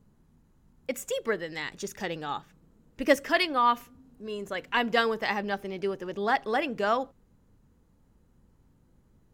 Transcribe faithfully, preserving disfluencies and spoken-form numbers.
It's deeper than that, just cutting off. Because cutting off means like, I'm done with it, I have nothing to do with it. With let, letting go,